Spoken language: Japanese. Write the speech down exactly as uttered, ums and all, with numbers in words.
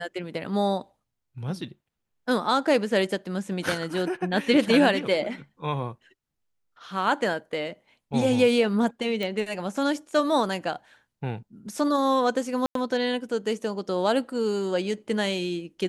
なってるみたいな、もマジで。う、うん、アーカイブされちゃってますみたいな状態になってるって言われ何よ。て、あはあってなって、あ、いやいやうん、いや、待ってみたいな。で、なんかまあその人も、なんか、うん、その私がもともと連絡取った人のことを悪くは言ってないけ